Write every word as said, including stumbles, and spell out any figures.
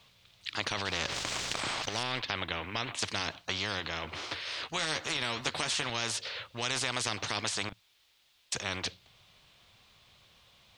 I covered it a long time ago, months if not a year ago, where, you know, the question was, what is Amazon promising? And